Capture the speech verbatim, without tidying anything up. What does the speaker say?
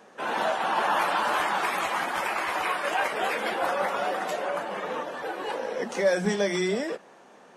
कैसी लगी?